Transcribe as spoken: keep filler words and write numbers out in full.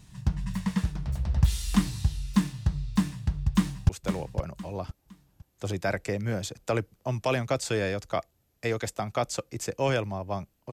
Keskustelu on voinut olla tosi tärkeä myös. Että oli, on paljon katsojia, jotka ei oikeastaan katso itse ohjelmaa, vaan